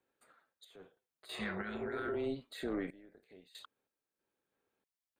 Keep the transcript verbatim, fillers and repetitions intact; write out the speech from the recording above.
certiorari to review the case.